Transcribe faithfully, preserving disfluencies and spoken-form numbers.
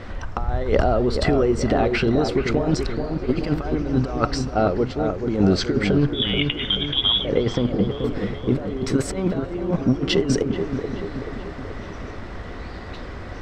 I uh, was too lazy to actually list which ones. You can find them in the docs, uh, which will be in the description. At async evaluate to the same value, which is a